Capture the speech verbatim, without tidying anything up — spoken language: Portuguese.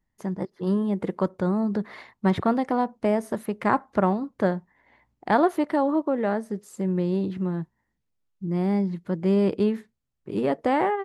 sentadinha, tricotando, mas quando aquela peça ficar pronta, ela fica orgulhosa de si mesma, né? De poder ir, ir até.